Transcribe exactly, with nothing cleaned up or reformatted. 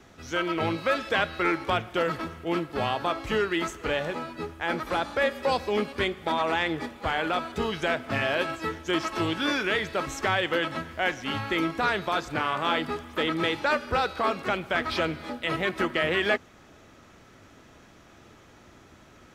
Xenonville apple butter und guava puree spread, and frappe froth und pink meringue piled up to the heads. The strudel raised up skyward as eating time was nigh. They made their blood corn confection into Gaelic.